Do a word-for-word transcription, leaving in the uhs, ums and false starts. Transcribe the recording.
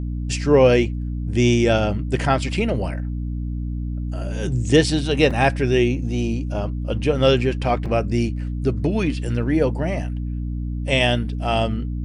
destroy the um, the concertina wire. Uh, this is again after the the um, another just talked about the the buoys in the Rio Grande, and um,